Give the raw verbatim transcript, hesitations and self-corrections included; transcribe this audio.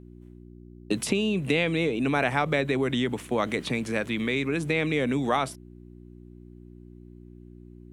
the team damn near, no matter how bad they were the year before, I get changes have to be made, but it's damn near a new roster.